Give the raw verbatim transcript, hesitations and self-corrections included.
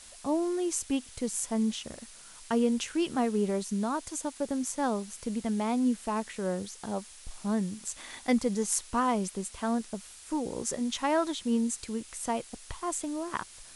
only speak to censure. I entreat my readers not to suffer themselves to be the manufacturers of puns, and to despise this talent of fools and childish means to excite a passing laugh.